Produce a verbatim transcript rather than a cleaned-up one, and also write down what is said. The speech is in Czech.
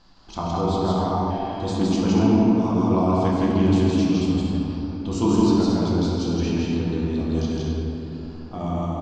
Přátelská ke svým členům a byla efektivní ve svých činnostech. To jsou fyzická, které se především zaměřit.